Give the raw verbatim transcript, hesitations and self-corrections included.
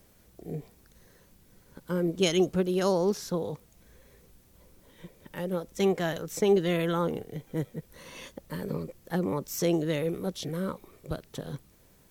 I'm getting pretty old, so I don't think I'll sing very long. I don't. I won't sing very much now, but uh,